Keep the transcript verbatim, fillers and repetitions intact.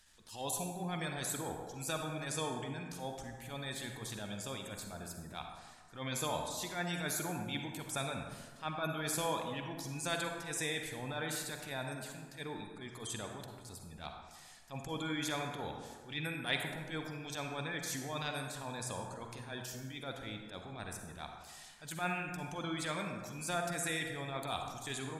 더 성공하면 할수록 군사 부문에서 우리는 더 불편해질 것이라면서 이같이 말했습니다. 그러면서 시간이 갈수록 미북 협상은 한반도에서 일부 군사적 태세의 변화를 시작해야 하는 형태로 이끌 것이라고 덧붙였습니다. 덤포드 의장은 또 우리는 마이크 폼페이오 국무장관을 지원하는 차원에서 그렇게 할 준비가 돼 있다고 말했습니다. 하지만 덤포드 의장은 군사 태세의 변화가 구체적으로